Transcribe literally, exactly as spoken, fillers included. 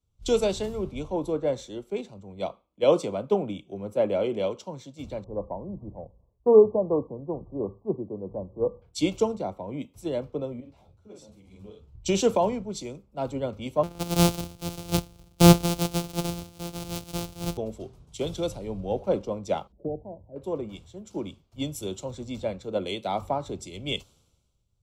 这在深入敌后作战时非常重要。了解完动力，我们再聊一聊创世纪战车的防御系统。作为战斗权重只有四十吨的战车，其装甲防御自然不能与坦克相提并论。只是防御不行，那就让敌方功夫。全车采用模块装甲，火炮还做了隐身处理，因此创世纪战车的雷达发射截面。